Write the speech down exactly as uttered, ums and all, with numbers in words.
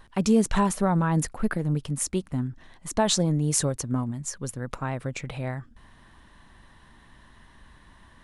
Ideas pass through our minds quicker than we can speak them, especially in these sorts of moments, was the reply of Richard Hare.